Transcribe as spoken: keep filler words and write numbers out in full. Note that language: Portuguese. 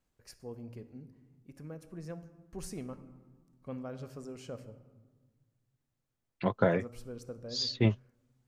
Exploding Kitten, e tu metes, por exemplo, por cima, quando vais a fazer o shuffle. Ok. Estás a perceber a estratégia? Sim.